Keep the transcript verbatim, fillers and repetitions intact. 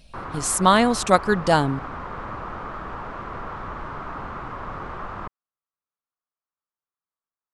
His smile struck her dumb.